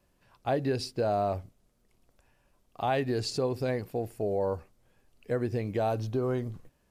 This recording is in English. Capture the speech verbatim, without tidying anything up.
I just, uh, I just so thankful for everything God's doing.